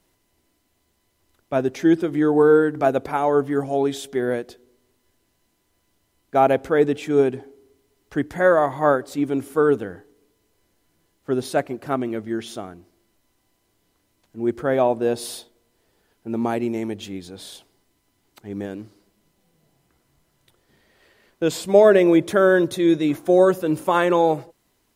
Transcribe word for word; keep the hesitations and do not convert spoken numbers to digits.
by the truth of your word, by the power of your Holy Spirit. God, I pray that you would prepare our hearts even further for the second coming of your Son. And we pray all this in the mighty name of Jesus. Amen. This morning we turn to the fourth and final